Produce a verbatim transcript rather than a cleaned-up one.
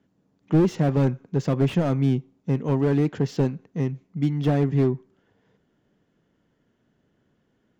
Gracehaven The Salvation Army and Oriole Crescent and Binjai Hill